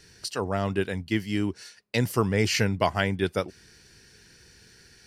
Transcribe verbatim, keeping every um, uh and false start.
around it and give you information behind it that